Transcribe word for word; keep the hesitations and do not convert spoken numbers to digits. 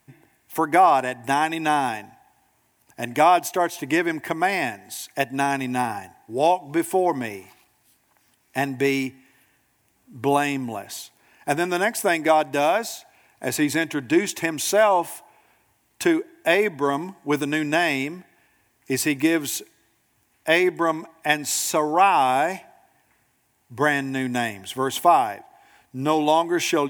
for God at ninety-nine. And God starts to give him commands at ninety-nine. Walk before me and be blameless. And then the next thing God does, as he's introduced himself to Abram with a new name, is he gives Abram and Sarai brand new names. Verse five, no longer shall